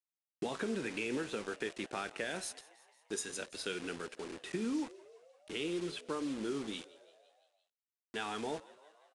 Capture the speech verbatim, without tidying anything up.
Welcome to the Gamers Over fifty podcast. This is episode number twenty-two, Games from Movie. Now, I'm all